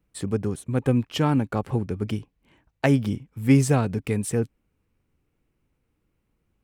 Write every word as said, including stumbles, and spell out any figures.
ꯁꯨꯕ ꯗꯣꯁ ꯃꯇꯝꯆꯥꯅ ꯀꯥꯞꯍꯧꯗꯕꯒꯤ ꯑꯩꯒꯤ ꯚꯤꯖꯥ ꯑꯗꯨ ꯀꯦꯟꯁꯦꯜ